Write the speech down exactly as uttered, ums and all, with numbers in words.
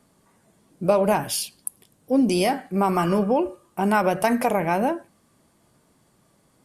Veuràs. Un dia Mama Núvol anava tan carregada!